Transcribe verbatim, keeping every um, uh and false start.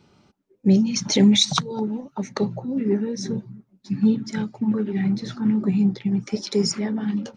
Minisitiri Mushikiwabo avuga ko ibibazo nk'ibya Congo birangizwa no guhindura imitekerereze y'abandi